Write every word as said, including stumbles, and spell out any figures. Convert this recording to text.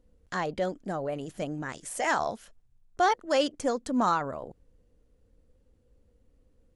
I don't know anything myself, but wait till tomorrow.